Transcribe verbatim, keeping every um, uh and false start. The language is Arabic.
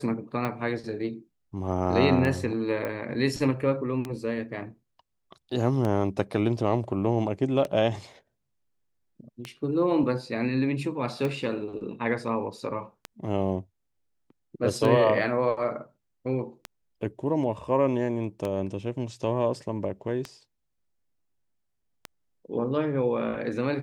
انك مقتنع بحاجة زي دي؟ ليه الناس ما اللي ليه الزملكاويه كلهم مش زيك يعني؟ يا عم انت اتكلمت معاهم كلهم اكيد لا يعني. مش كلهم، بس يعني اللي بنشوفه على السوشيال حاجة صعبة الصراحة. اه بس بس هو يعني هو هو الكورة مؤخرا يعني انت انت شايف مستواها اصلا بقى كويس. والله هو الزمالك